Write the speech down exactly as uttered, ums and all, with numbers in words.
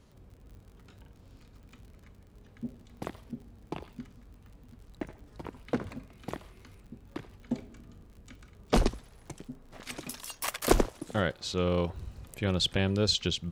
Alright, so if you want to spam this, just